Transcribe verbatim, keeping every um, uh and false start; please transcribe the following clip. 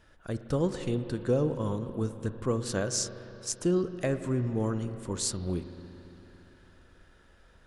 I told him to go on with the process still every morning for some weeks.